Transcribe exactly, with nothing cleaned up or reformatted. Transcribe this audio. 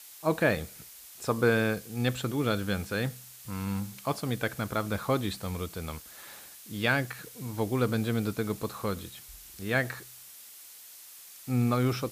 Okej, co by nie przedłużać więcej, mm, o co mi tak naprawdę chodzi z tą rutyną? Jak w ogóle będziemy do tego podchodzić? Jak no już od